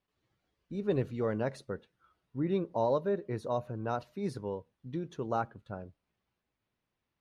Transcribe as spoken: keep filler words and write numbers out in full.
Even if you are an expert, reading all of it is often not feasible due to lack of time.